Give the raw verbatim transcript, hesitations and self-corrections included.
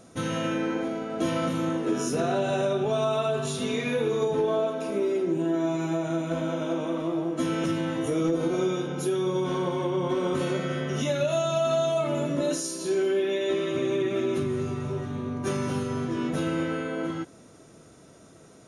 As I watch you walking out the door, you're a mystery.